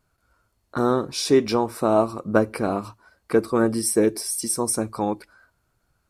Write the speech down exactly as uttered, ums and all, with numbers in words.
un cHE Djanfar Bakkar, quatre-vingt-dix-sept, six cent cinquante,